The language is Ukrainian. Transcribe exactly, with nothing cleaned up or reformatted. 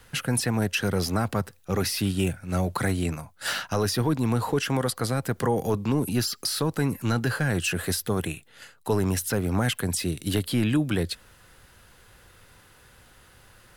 мешканцями через напад Росії на Україну. Але сьогодні ми хочемо розказати про одну із сотень надихаючих історій, коли місцеві мешканці, які люблять